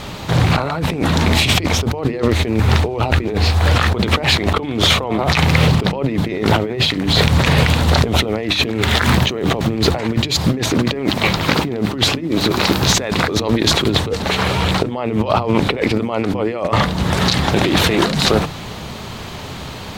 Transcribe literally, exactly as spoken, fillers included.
And I think if you fix the body, everything, all happiness or depression comes from the body being having issues, inflammation, joint problems, and we just miss it. We don't, you know, Bruce Lee said it was obvious to us, but the mind and how connected the mind and body are. A bit feet, so.